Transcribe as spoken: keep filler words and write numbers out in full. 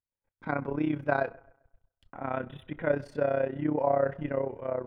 kind of believe that uh, just because uh, you are, you know, uh,